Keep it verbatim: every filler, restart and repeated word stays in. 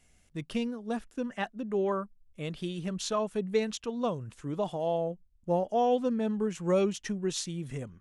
The king left them at the door, and he himself advanced alone through the hall, while all the members rose to receive him.